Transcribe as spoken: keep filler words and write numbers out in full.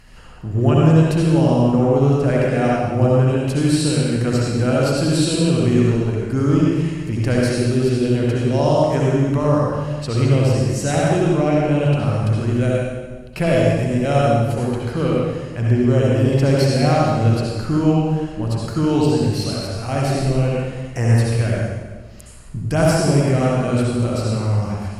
One minute too long, nor will he take it out one minute too soon, because if he does too soon, it'll be a little bit gooey. If he takes it and leaves it in there too long, it'll be burned. So he knows exactly the right amount of time to leave that cake in the oven for it to cook and be ready. Then he takes it out and lets it cool. Once it cools, then he slaps the icing on it, and it's a cake. That's the way God does with us in our life.